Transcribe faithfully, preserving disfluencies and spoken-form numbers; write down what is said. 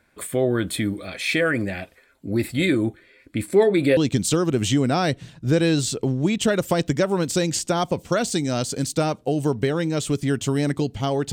Look forward to uh, sharing that with you. Before we get really conservatives, you and I, that is, we try to fight the government saying, stop oppressing us and stop overbearing us with your tyrannical power.